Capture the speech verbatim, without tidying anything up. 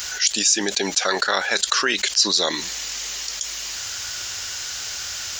stieß sie mit dem Tanker Head Creek zusammen.